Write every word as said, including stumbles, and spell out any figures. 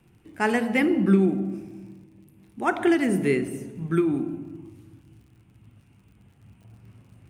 Color them blue. What color is this? Blue.